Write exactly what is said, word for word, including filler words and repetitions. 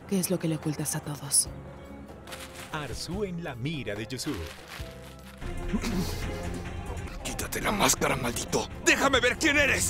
¿Qué es lo que le ocultas a todos? Arzu en la mira de Yuzu. Quítate la máscara, maldito. ¡Déjame ver quién eres!